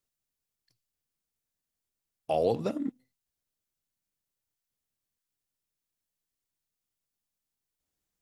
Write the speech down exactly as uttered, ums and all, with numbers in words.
All of them?